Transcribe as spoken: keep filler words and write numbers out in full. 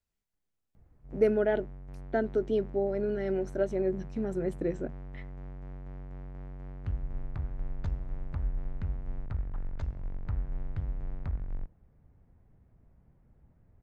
demorar tanto tiempo en una demostración es lo que más me estresa.